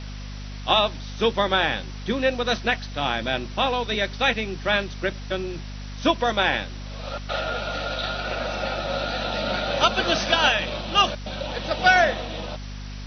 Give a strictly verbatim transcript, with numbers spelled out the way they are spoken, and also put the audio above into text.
of Superman. Tune in with us next time and follow the exciting transcription, Superman. Up in the sky, look, it's a bird.